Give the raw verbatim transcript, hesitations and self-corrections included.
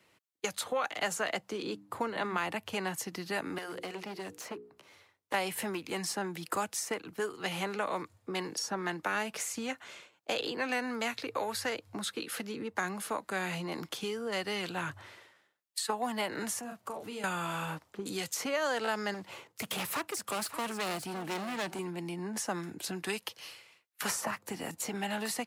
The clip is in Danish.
Jeg tror altså, at det ikke kun er mig, der kender til det der med alle de der ting, der er i familien, som vi godt selv ved, hvad handler om, men som man bare ikke siger, af en eller anden mærkelig årsag, måske fordi vi er bange for at gøre hinanden kede af det, eller sove hinanden, så går vi og bliver irriteret, eller men det kan faktisk også godt være din ven eller din veninde, som, som du ikke får sagt det der til. Man har lyst til at